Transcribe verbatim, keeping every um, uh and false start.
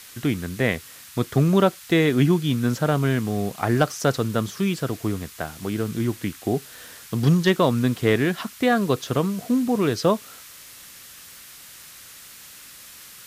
도 있는데 뭐 동물학대 의혹이 있는 사람을 뭐 안락사 전담 수의사로 고용했다. 뭐 이런 의혹도 있고 문제가 없는 개를 학대한 것처럼 홍보를 해서